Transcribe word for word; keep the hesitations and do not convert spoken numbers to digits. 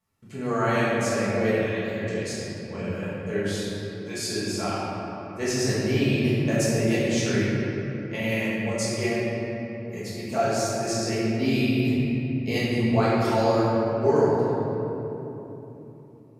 You know where I am and saying, "Wait a minute here, Jason. Wait a minute. There's this is uh this is a need that's in the industry. And once again, it's because this is a need in the white collar world."